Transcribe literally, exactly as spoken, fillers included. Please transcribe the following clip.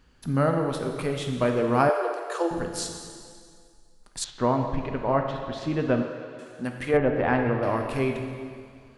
The murmur was occasioned by the arrival of the culprits. A strong picket of archers preceded them and appeared at the angle of the arcade.